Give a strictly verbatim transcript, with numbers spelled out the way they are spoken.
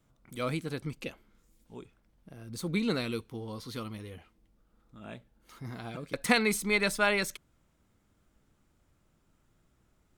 Jag har hittat rätt mycket. Oj. Du såg bilden där jag la upp på sociala medier? Nej. Okay. Tennismedia Sveriges